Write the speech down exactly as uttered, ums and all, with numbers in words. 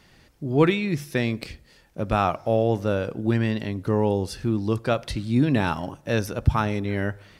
What do you think about all the women and girls who look up to you now as a pioneer